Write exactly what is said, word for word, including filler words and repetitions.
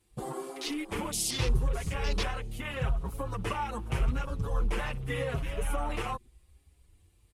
Keep pushing like I ain't gotta care. I'm from the bottom and I'm never going back there. It's only